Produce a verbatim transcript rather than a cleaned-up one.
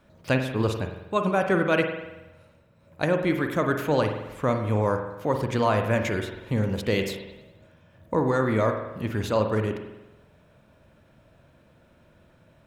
Thanks for listening. Welcome back, everybody. I hope you've recovered fully from your fourth of July adventures here in the States, or wherever you are, if you're celebrated